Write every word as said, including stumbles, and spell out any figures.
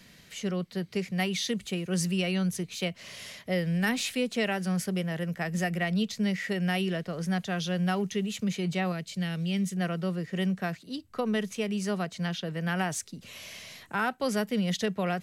Wśród tych najszybciej rozwijających się na świecie radzą sobie na rynkach zagranicznych. Na ile to oznacza, że nauczyliśmy się działać na międzynarodowych rynkach i komercjalizować nasze wynalazki. A poza tym jeszcze Polacy